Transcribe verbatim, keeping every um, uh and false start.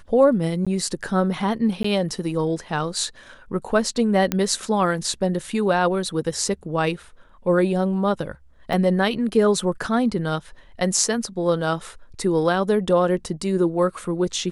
Poor men used to come hat in hand to the old house, requesting that Miss Florence spend a few hours with a sick wife or a young mother, and the Nightingales were kind enough and sensible enough to allow their daughter to do the work for which she